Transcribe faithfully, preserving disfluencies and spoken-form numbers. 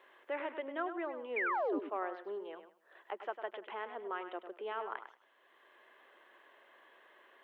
There had been no real news so far as we knew, except that Japan had lined up with the Allies.